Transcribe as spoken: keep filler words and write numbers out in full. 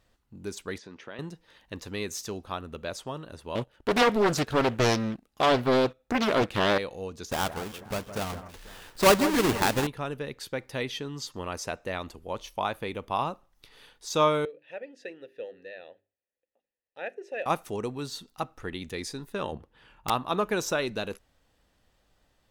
this recent trend, and to me it's still kind of the best one as well. But the other ones have kind of been either pretty okay or just average. But um, so I didn't really have any kind of expectations when I sat down to watch Five Feet Apart. So having seen the film now, I have to say I thought it was a pretty decent film. Um, I'm not going to say that it's